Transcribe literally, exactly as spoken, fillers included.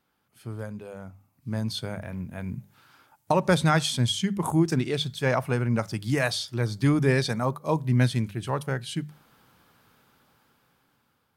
verwende mensen. En, en alle personages zijn supergoed. En de eerste twee afleveringen dacht ik, yes, let's do this. En ook, ook die mensen in het resort werken super.